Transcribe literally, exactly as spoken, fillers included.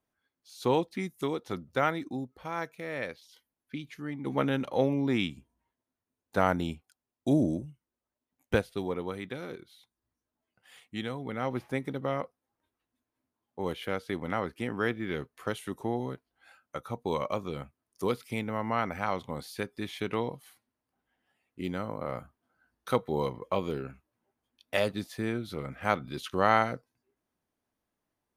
Salty Thoughts of Donnie Oo podcast featuring the one and only Donnie Oo, best of whatever he does. You know, when I was thinking about, or should I say, when I was getting ready to press record, a couple of other thoughts came to my mind of how I was going to set this shit off. You know, a couple of other adjectives on how to describe